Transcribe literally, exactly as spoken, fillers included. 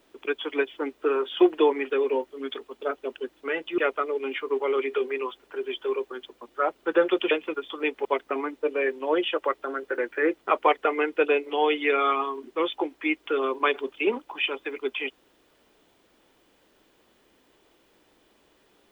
Prețurile sunt sub două mii de euro pe metru pătrat ca preț mediu, etanolul în jurul valorii două mii nouă sute treizeci de euro pe metru pătrat. Vedem totuși diferențe destul de importante. Apartamentele noi și apartamentele vechi. Apartamentele noi uh, au scumpit uh, mai puțin, cu șase virgulă cinci